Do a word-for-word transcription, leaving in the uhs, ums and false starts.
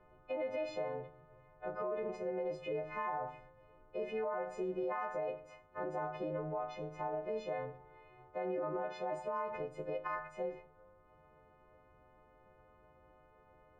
In addition, according to the Ministry of Health, if you are a T V addict and are keen on watching television, then you are much less likely to be active